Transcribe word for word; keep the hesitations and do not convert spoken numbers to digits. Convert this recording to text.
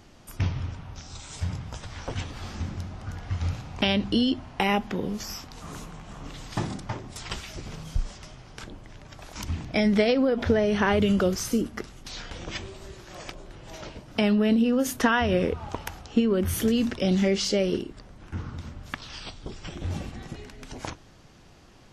and eat apples. And they would play hide and go seek. And when he was tired, he would sleep in her shade.